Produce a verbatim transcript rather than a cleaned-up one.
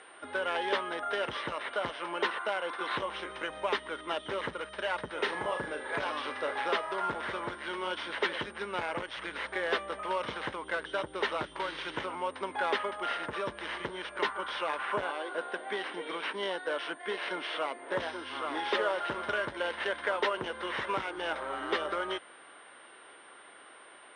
Это районный терш со стажем или старый тусовщик при бабках на пестрых тряпках и модных гаджетах. Задумался в одиночестве, сидя на Рочдельской. Это творчество когда-то закончится. В модном кафе посиделки с винишком под шофе. Это песни грустнее даже песен Шаде. Еще один трек для тех, кого нету с нами. Кто не